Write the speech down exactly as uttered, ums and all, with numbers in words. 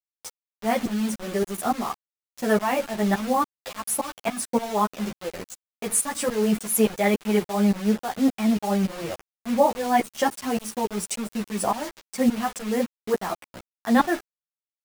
Red means Windows is unlocked. To the right are the numlock, caps lock, and scroll lock indicators. It's such a relief to see a dedicated volume mute button and volume wheel. You won't realize just how useful those two features are till you have to live without them. Another